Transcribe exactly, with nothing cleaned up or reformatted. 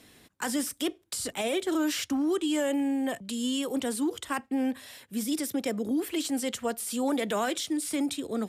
Also es gibt ältere Studien, die untersucht hatten, wie sieht es mit der beruflichen Situation der deutschen Sinti und